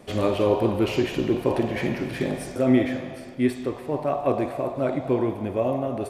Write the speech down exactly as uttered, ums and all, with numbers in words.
Należało podwyższyć to do kwoty dziesięć tysięcy za miesiąc. Jest to kwota adekwatna i porównywalna do